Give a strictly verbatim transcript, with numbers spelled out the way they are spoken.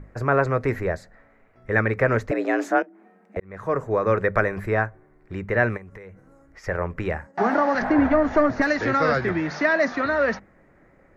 Las malas noticias. El americano Stevie Johnson, el mejor jugador de Palencia, literalmente se rompía. Buen robo de Stevie Johnson, se ha lesionado Stevie, se ha lesionado Stevie.